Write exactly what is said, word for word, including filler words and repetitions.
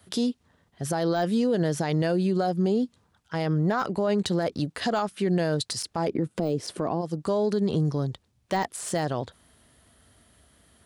Becky, as I love you and as I know you love me, I am not going to let you cut off your nose to spite your face for all the gold in England. That's settled.